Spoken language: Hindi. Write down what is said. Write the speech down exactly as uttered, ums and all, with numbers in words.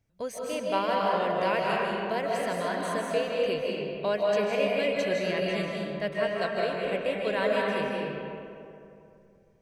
उसके बाल और दाढ़ी बर्फ समान सफ़ेद थे, और चेहरे पर झुर्रियाँ थीं, तथा कपड़े फटे पुराने थे।